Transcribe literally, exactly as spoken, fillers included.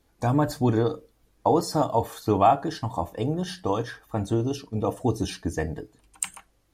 Damals wurde außer auf Slowakisch noch auf Englisch, Deutsch, Französisch und auf Russisch gesendet.